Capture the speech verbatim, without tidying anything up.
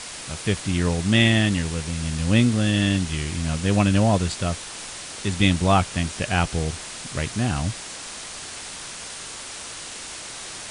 a fifty-year-old man, you're living in New England, you you know, they want to know all this stuff, is being blocked thanks to Apple right now.